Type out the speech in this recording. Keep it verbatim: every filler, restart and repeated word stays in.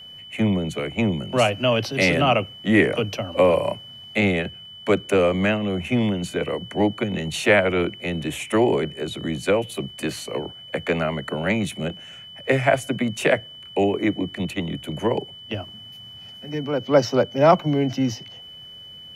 humans are humans. Right, no, it's, it's and, not a yeah, good term. Uh, and, but the amount of humans that are broken and shattered and destroyed as a result of this uh, economic arrangement, it has to be checked or it will continue to grow. Yeah. And then, like, like in our communities,